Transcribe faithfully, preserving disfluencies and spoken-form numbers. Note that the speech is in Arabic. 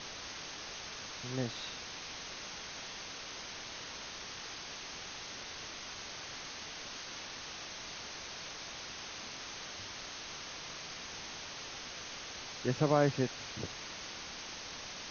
ماشي. يا سبعة يا ستة.